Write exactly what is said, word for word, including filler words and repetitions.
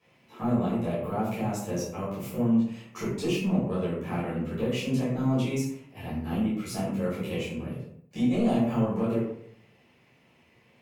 highlight that GraphCast has outperformed traditional weather pattern prediction technologies at a ninety percent verification rate. The A I-powered weather